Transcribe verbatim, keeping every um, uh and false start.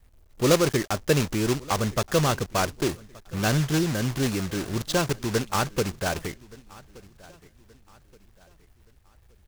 புலவர்கள் அத்தனை பேரும் அவன் பக்கமாக பார்த்து நன்று நன்று என்று உற்சாகத்துடன் ஆர்ப்பரித்தார்கள்.